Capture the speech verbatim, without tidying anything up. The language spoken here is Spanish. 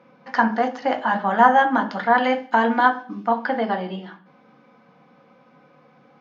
campestres, arboladas, matorrales, palmas, bosques de galería.